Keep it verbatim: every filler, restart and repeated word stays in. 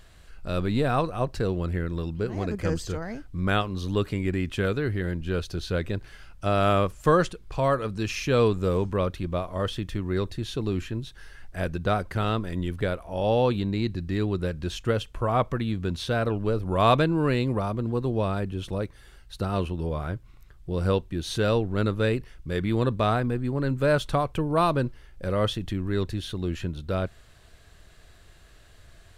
Uh, but yeah, I'll, I'll tell one here in a little bit I when it comes to story. mountains looking at each other here in just a second. Uh, first part of this show, though, brought to you by R C two Realty Solutions at the dot com, and you've got all you need to deal with that distressed property you've been saddled with. Robin Ring, Robin with a Y, just like Styles with a Y, will help you sell, renovate. Maybe you want to buy, maybe you want to invest. Talk to Robin at R C two Realty Solutions dot com.